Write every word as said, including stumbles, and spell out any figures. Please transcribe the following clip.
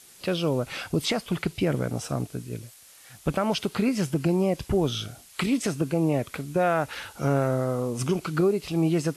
тяжелая. Вот сейчас только первая на самом-то деле. Потому что кризис догоняет позже. Кризис догоняет, когда э, с громкоговорителями ездят